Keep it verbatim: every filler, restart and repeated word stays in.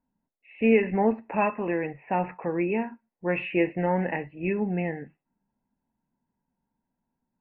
She is most popular in South Korea, where she is known as Yoo Min.